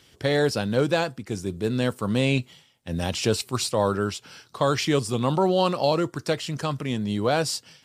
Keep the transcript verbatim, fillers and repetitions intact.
repairs. I know that because they've been there for me, and that's just for starters. CarShield's the number one auto protection company in the U S